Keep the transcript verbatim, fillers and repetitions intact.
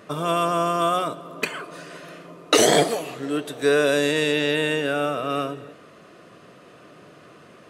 लुट गए यार।